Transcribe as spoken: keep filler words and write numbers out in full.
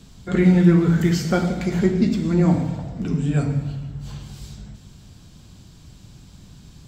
Приняли вы Христа, так и ходите в Нем, друзья.